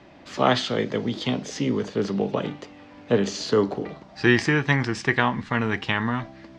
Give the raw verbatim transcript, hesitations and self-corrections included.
flashlight that we can't see with visible light. That is so cool. So you see the things that stick out in front of the camera?